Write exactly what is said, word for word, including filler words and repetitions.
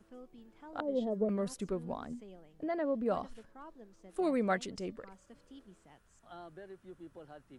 I will have one more stoop of wine, and then I will be off, before we march at daybreak. Uh, very few people had T V